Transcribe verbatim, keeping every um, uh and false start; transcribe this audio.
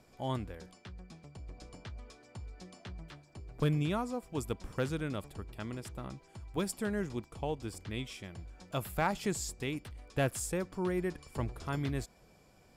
on there. When Niyazov was the president of Turkmenistan, Westerners would call this nation a fascist state that separated from communist.